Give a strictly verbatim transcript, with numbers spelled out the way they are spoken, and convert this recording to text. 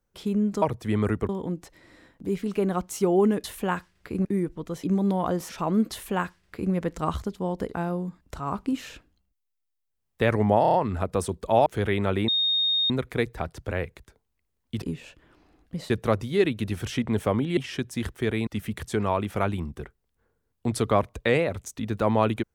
Kinder wie man über und wie viele Generationen Fleck über das immer noch als Schandfleck irgendwie betrachtet wurde, auch tragisch. Der Roman hat also die Art, für Rena Lehner geredet hat, geprägt. In ist, ist der Tradierung in die verschiedenen Familien mischt sich für die fiktionale Frau Linder. Und sogar die Ärzte in der damaligen